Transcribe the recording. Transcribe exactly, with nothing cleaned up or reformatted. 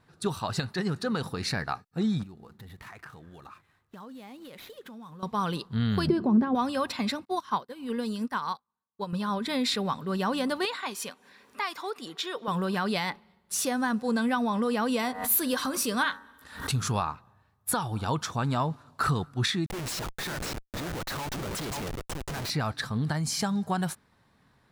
就好像真有这么回事的。哎呦，真是太可恶了。谣言也是一种网络暴力，嗯，会对广大网友产生不好的舆论引导。我们要认识网络谣言的危害性，带头抵制网络谣言，千万不能让网络谣言肆意横行啊！听说啊，造谣传谣可不是一件小事情，如果超出了界限，那是要承担相关的。